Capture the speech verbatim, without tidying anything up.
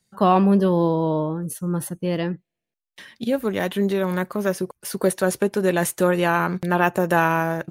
comodo, insomma, sapere. Io voglio aggiungere una cosa su su questo aspetto della storia narrata da